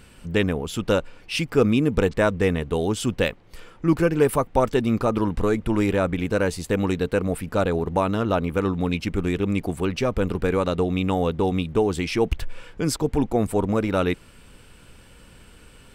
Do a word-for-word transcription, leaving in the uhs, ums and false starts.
D N o sută și Cămin Bretea D N două sute. Lucrările fac parte din cadrul proiectului Reabilitarea sistemului de termoficare urbană la nivelul municipiului Râmnicu Vâlcea pentru perioada două mii nouă două mii douăzeci și opt, în scopul conformării la